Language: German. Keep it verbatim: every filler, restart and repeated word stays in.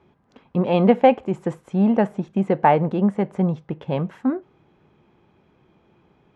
Im Endeffekt ist das Ziel, dass sich diese beiden Gegensätze nicht bekämpfen,